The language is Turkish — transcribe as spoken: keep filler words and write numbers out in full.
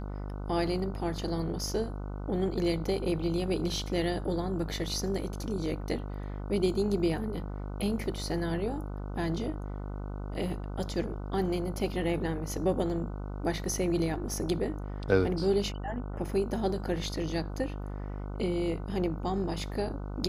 Ailenin parçalanması onun ileride evliliğe ve ilişkilere olan bakış açısını da etkileyecektir. Ve dediğin gibi yani en kötü senaryo bence e, atıyorum annenin tekrar evlenmesi, babanın başka sevgili yapması gibi. Evet. Hani böyle şeyler kafayı daha da karıştıracaktır. E, hani bambaşka